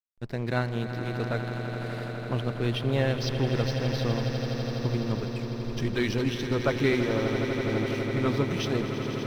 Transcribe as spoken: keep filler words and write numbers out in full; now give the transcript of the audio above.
ten granit i to tak, można powiedzieć, nie współgra z tym, co powinno być. Czyli dojrzeliście do takiej e, filozoficznej